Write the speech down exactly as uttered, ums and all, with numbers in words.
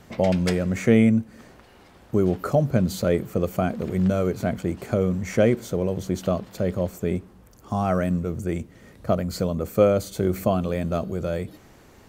on the machine. We will compensate for the fact that we know it's actually cone shaped, so we'll obviously start to take off the higher end of the cutting cylinder first to finally end up with a